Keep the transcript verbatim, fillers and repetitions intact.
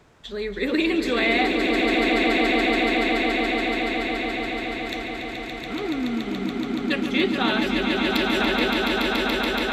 Actually really enjoy it. Mm. The